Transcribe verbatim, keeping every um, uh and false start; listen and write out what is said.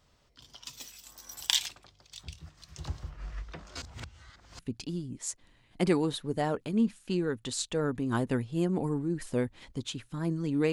At ease, and it was without any fear of disturbing either him or Reuther that she finally raised